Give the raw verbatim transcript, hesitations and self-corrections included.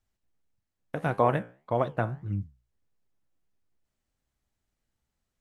Chắc là có đấy, có bãi tắm. Ừ.